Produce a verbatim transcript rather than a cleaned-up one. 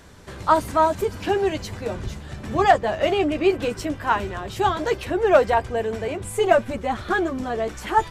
Asfaltit kömürü çıkıyormuş. Burada önemli bir geçim kaynağı. Şu anda kömür ocaklarındayım. Silopi'de hanımlara çat